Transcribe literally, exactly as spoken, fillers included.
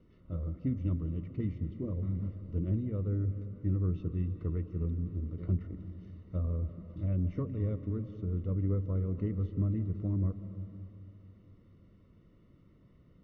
a huge number in education as well, mm-hmm. than any other university curriculum in the country. Uh, and shortly afterwards, uh, W F I L gave us money to form our